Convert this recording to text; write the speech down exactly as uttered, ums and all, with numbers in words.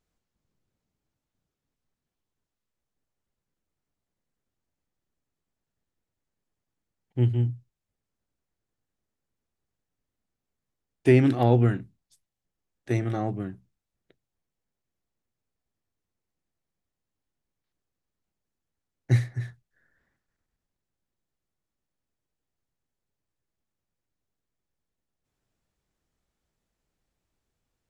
Hı hı. Damon Albarn. Damon Albarn.